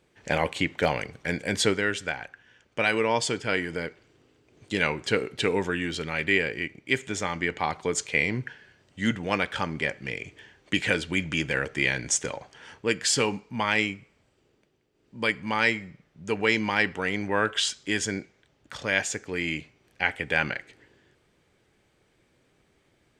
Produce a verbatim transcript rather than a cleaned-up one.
and I'll keep going. And and so there's that. But I would also tell you that, you know, to, to overuse an idea, if the zombie apocalypse came, you'd want to come get me because we'd be there at the end still. Like, so my, like my, the way my brain works isn't classically academic.